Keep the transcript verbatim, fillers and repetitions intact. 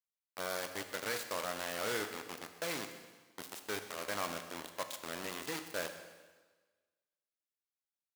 kõik veel restorane ja ööklubid täis, kus siis töötavad enamasti kakskümmend neli seitse.